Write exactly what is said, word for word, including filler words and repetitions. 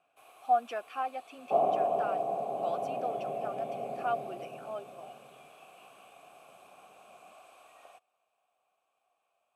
看着他一天天長大，我知道總有一天他會離開我。